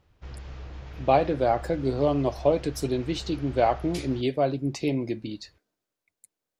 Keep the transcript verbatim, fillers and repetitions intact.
Beide Werke gehören noch heute zu den wichtigen Werken im jeweiligen Themengebiet.